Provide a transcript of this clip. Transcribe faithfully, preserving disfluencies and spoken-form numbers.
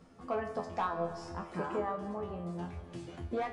color tostados, Ajá. que queda muy lindo. Y